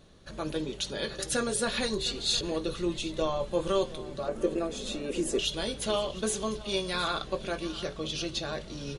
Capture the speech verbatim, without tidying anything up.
pandemicznych. Chcemy zachęcić młodych ludzi do powrotu do aktywności fizycznej, co bez wątpienia poprawi ich jakość życia i